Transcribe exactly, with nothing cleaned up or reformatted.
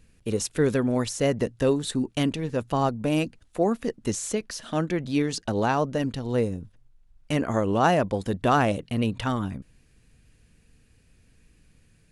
It is furthermore said that those who enter the fog bank forfeit the six hundred years allowed them to live and are liable to die at any time.